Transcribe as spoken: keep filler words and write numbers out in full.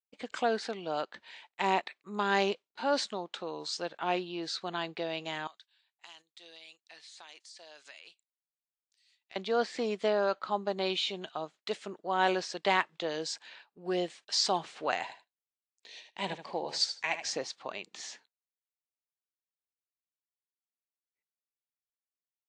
take a closer look at my personal tools that I use when I'm going out and doing a site survey. And you'll see there are a combination of different wireless adapters with software and, of course, access points.